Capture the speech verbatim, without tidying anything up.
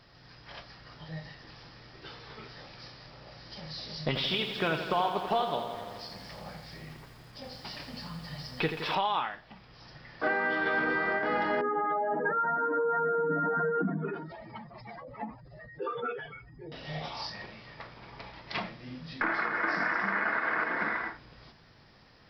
And she's going to solve the puzzle. Guitar.